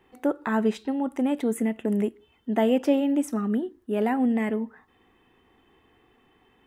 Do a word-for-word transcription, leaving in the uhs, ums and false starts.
ఆ విష్ణుమూర్తినే చూసినట్లుంది. దయచేయండి స్వామి, ఎలా ఉన్నారు?